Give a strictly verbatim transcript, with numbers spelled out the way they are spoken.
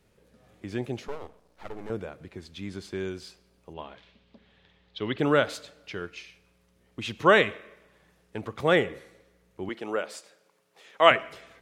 He's in control. How do we know that? Because Jesus is alive. So we can rest, church. We should pray and proclaim, but we can rest. All right.